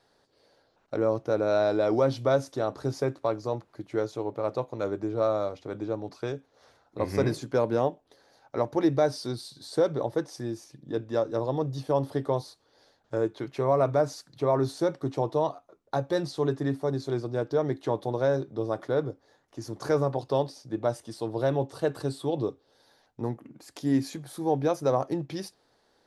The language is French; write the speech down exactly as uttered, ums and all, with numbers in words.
Alors, tu as la, la wash base qui est un preset, par exemple, que tu as sur Operator qu'on avait déjà, je t'avais déjà montré. Alors, ça, elle est Mhm. super bien. Alors, pour les basses euh, sub, en fait, c'est, c'est- il y a, il y a- il y a vraiment différentes fréquences. Euh, tu, tu vas avoir la basse, tu vas avoir le sub que tu entends à peine sur les téléphones et sur les ordinateurs, mais que tu entendrais dans un club, qui sont très importantes. C'est des basses qui sont vraiment très, très sourdes. Donc, ce qui est sub- souvent bien, c'est d'avoir une piste